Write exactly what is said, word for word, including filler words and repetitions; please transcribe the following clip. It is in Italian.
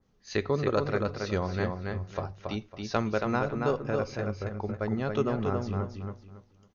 Secondo la tradizione, infatti, San Bernardo era sempre accompagnato da un asino.